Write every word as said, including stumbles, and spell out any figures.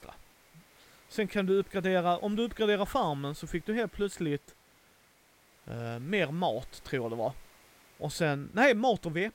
extra. Sen kan du uppgradera, om du uppgraderar farmen så fick du helt plötsligt eh, mer mat, tror jag det var. Och sen, nej, mat och V